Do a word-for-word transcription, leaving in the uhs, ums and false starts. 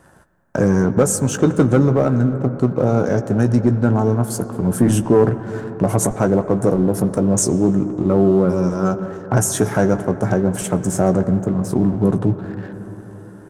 آه، بس مشكلة الفيلا بقى ان انت بتبقى اعتمادي جدا على نفسك، فمفيش جار. لو حصل حاجة لا قدر الله فانت المسؤول. لو آه، عايز تشيل حاجة تحط حاجة مفيش حد يساعدك، انت المسؤول برضو.